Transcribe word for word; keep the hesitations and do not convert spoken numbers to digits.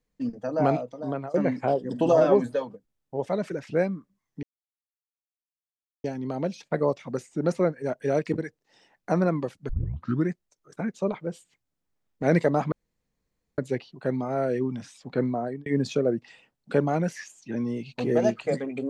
ما انا طالع طالع ما انا هقول لك مثلا حاجه، ما هو بطوله بص، مزدوجه. هو فعلا في الافلام يعني ما عملش حاجه واضحه، بس مثلا الع- العيال كبرت، انا لما بف- كبرت سعيد صالح بس، مع ان كان معاه احمد زكي وكان معاه يونس وكان معاه يونس شلبي وكان معاه ناس يعني خد ك- بالك ك- بن-